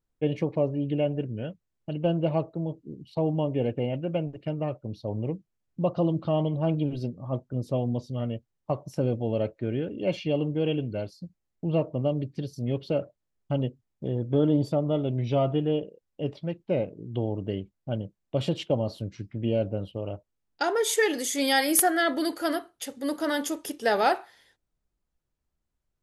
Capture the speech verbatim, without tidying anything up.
Beni çok fazla ilgilendirmiyor. Hani ben de hakkımı savunmam gereken yerde ben de kendi hakkımı savunurum. Bakalım kanun hangimizin hakkını savunmasını hani haklı sebep olarak görüyor. Yaşayalım görelim dersin. Uzatmadan bitirsin. Yoksa hani e, böyle insanlarla mücadele etmek de doğru değil. Hani başa çıkamazsın çünkü bir yerden sonra. Ama şöyle düşün, yani insanlar bunu kanıp çok bunu kanan çok kitle var.